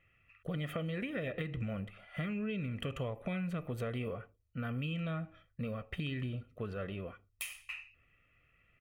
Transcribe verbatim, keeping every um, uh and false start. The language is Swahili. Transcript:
Kwenye familia ya Edmund, Henry ni mtoto wa kwanza kuzaliwa na Mina ni wa pili kuzaliwa.